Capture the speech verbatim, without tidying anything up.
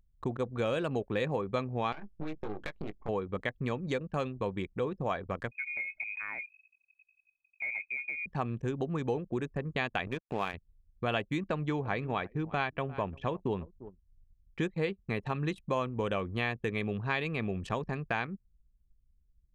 Cuộc gặp gỡ là một lễ hội văn hóa, quy tụ các hiệp hội và các nhóm dấn thân vào việc đối thoại và các thăm thứ bốn mươi bốn của Đức Thánh Cha tại nước ngoài và là chuyến tông du hải ngoại thứ ba trong vòng sáu tuần. Trước hết, Ngài thăm Lisbon, Bồ Đào Nha từ ngày mùng hai đến ngày mùng sáu tháng tám.